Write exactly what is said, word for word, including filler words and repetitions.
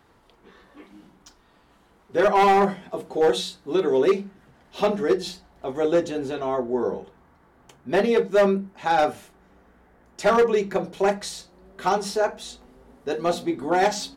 There are, of course, literally, hundreds of religions in our world. Many of them have terribly complex concepts that must be grasped